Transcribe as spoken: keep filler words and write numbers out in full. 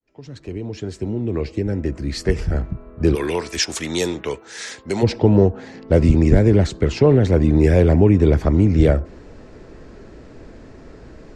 Las cosas que vemos en este mundo nos llenan de tristeza, de dolor, de sufrimiento. Vemos como la dignidad de las personas, la dignidad del amor y de la familia